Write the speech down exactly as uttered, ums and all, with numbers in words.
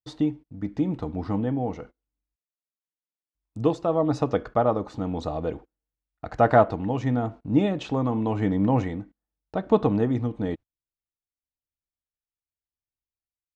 by týmto mužom nemôže. Dostávame sa tak k paradoxnému záveru. Ak takáto množina nie je členom množiny množín, tak potom nevyhnutne